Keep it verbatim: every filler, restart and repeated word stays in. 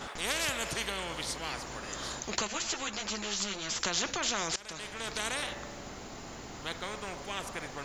У кого сегодня день рождения? Скажи, пожалуйста.